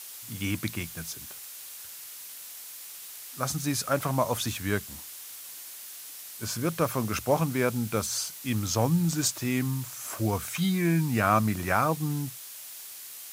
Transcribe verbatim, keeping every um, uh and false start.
je begegnet sind. Lassen Sie es einfach mal auf sich wirken. Es wird davon gesprochen werden, dass im Sonnensystem vor vielen Jahrmilliarden